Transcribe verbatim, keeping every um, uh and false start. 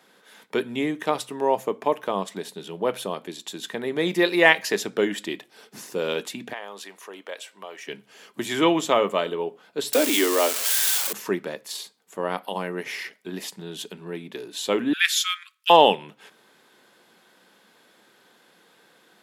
But new Customer Offer podcast listeners and website visitors can immediately access a boosted thirty pounds in free bets promotion, which is also available as thirty euro of free bets for our Irish listeners and readers. So listen on.